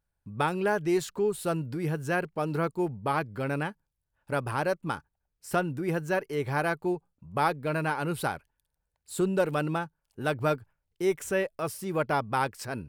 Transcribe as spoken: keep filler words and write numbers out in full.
बाङ्लादेशको सन् दुई हजार पन्ध्रको बाघ गणना र भारतमा सन् दुई हजार एघारको बाघ गणनाअनुसार सुन्दरवनमा लगभग एक सय अस्सीवटा बाघ छन्।